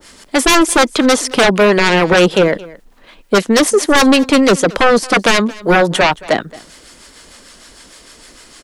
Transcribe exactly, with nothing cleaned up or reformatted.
As I said to Miss Kilburn on our way here, if Missus Wilmington is opposed to them, we'll drop them.